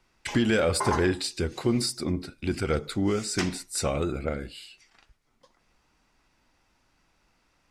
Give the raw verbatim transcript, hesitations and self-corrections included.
Beispiele aus der Welt der Kunst und Literatur sind zahlreich.